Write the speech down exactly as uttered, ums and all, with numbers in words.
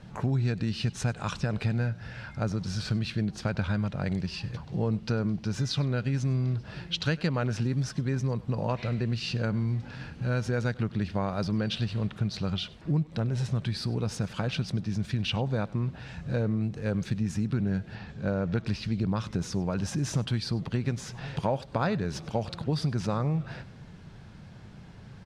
Crew hier, die ich jetzt seit acht Jahren kenne. Also das ist für mich wie eine zweite Heimat eigentlich. Und ähm, das ist schon eine Riesenstrecke meines Lebens gewesen und ein Ort, an dem ich ähm, äh, sehr, sehr glücklich war, also menschlich und künstlerisch. Und dann ist es natürlich so, dass der Freischütz mit diesen vielen Schauwerten ähm, ähm, für die Seebühne äh, wirklich wie gemacht ist. So, weil es ist natürlich so, Bregenz braucht beides, braucht großen Gesang,